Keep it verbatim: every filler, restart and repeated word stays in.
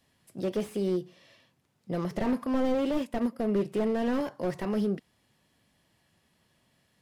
ya que si nos mostramos como débiles, estamos convirtiéndonos o estamos